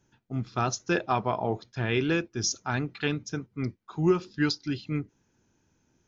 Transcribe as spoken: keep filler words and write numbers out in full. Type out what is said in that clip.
umfasste aber auch Teile des angrenzenden kurfürstlichen